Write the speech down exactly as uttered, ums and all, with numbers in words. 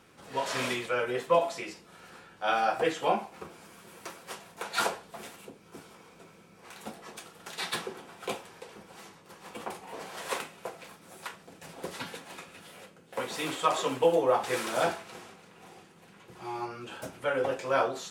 what's in these various boxes. Uh, this one which seems to have some bubble wrap in there and very little else.